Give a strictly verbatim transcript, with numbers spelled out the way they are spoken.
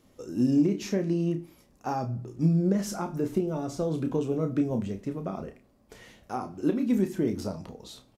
literally uh, mess up the thing ourselves because we're not being objective about it. Uh, let me give you three examples.